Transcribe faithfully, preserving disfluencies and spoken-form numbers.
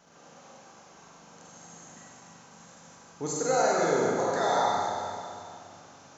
устраиваю, пока.